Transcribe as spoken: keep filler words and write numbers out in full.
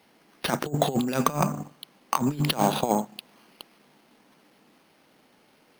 จับผู้คุมแล้วก็เอามีดจ่อคอ